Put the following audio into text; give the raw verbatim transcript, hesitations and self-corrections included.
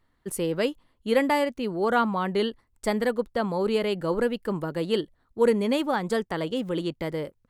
சேவை இரண்டாயிரத்து ஓராம் ஆண்டில் சந்திரகுப்த மௌரியரை கௌரவிக்கும் வகையில் ஒரு நினைவு அஞ்சல் தலையை வெளியிட்டது.